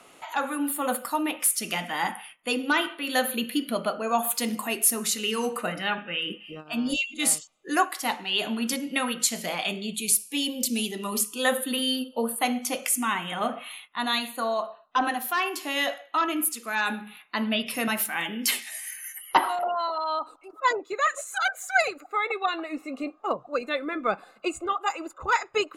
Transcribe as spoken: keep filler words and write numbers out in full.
a room full of comics together, they might be lovely people, but we're often quite socially awkward, aren't we? Yeah, and you just yeah. looked at me and we didn't know each other and you just beamed me the most lovely, authentic smile. And I thought, I'm going to find her on Instagram and make her my friend. Oh, thank you. That's so sweet for anyone who's thinking, oh, well, you don't remember her. It's not that. It was quite a big